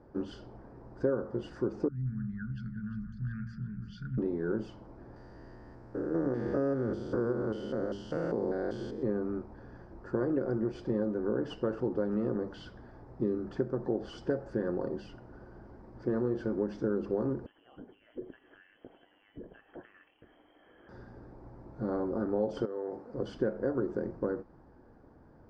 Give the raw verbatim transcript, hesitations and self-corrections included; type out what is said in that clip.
I was a therapist for thirty-one years. I've been on the planet for over seventy years. In trying to understand the very special dynamics in typical step families, families in which there is one. Um, I'm also a step everything. My